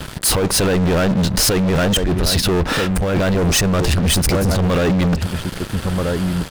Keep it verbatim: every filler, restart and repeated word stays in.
Zeugs da irgendwie rein, das da irgendwie reinspielt, was ich so vorher gar nicht auf dem Schirm hatte. Ich habe mich jetzt letztens nochmal da irgendwie mit